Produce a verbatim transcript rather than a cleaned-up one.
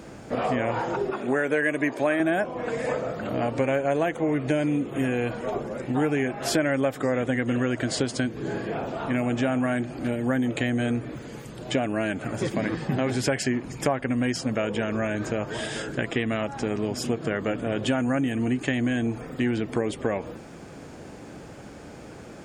you know, where they're going to be playing at. Uh, but I, I like what we've done uh, really at center and left guard. I think I've been really consistent. You know, when John Ryan, uh, Runyon came in, John Ryan, that's funny. I was just actually talking to Mason about John Ryan, so that came out a little slip there. But uh, John Runyon, when he came in, he was a pro's pro.